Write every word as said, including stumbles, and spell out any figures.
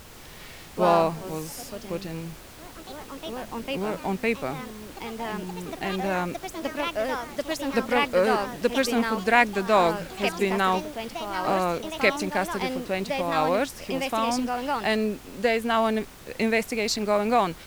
Well, was put in on paper. On paper. And um, and um, the person, uh, the person, who, the dragged the dog uh, the person who dragged the dog uh, has been now uh, kept in custody for twenty-four hours. He was found, and there is now an investigation going on.